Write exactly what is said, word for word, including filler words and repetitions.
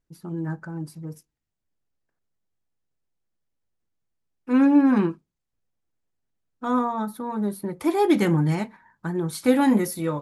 そんな感じです。うん。ああ、そうですね。テレビでもね、あの、してるんですよ。